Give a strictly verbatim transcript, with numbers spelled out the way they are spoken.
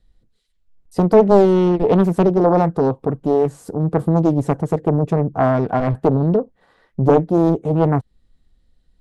Siento que es necesario que lo vean todos porque es un perfume que quizás te acerque mucho al- al- a este mundo, ya que es bien